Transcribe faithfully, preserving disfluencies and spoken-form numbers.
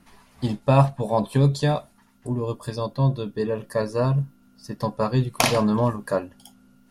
Il part pour Antioquia où le représentant de Belalcázar s'est emparé du gouvernement local.